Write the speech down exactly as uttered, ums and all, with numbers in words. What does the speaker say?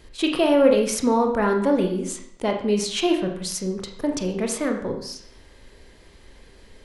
She carried a small brown valise that Miss Schaefer presumed contained her samples.